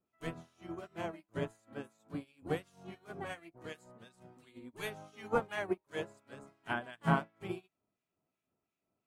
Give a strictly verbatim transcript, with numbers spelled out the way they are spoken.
Wish you a Merry Christmas. We wish you a Merry Christmas. We wish you a Merry Christmas and a Happy